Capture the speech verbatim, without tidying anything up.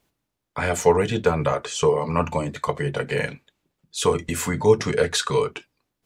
I have already done that, so I'm not going to copy it again. So if we go to Xcode,